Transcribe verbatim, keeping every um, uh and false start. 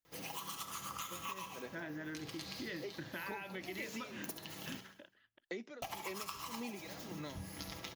Ah, ya lo elegí. Bien. Ey, ah, me quería decir. Ey, pero M es miligramos, ¿no?